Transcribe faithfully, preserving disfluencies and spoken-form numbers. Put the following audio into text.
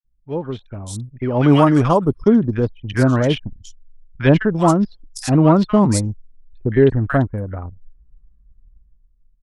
Wolverstone, the only one who held the clue to this generation, ventured once, and once only, to beard him frankly about it.